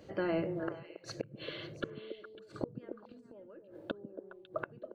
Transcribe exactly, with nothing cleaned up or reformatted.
रहता है। उसको भी आई एम लुकिंग फॉरवर्ड। तो अभी तो